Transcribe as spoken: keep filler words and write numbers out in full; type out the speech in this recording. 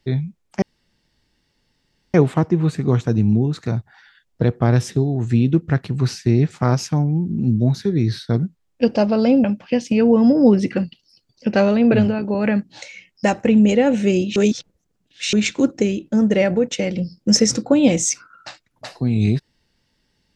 É, o fato de você gostar de música prepara seu ouvido para que você faça um, um bom serviço, sabe? Eu tava lembrando, porque assim, eu amo música. Eu tava lembrando Hum. agora da primeira vez que eu escutei Andrea Bocelli. Não sei se tu conhece. Conheço.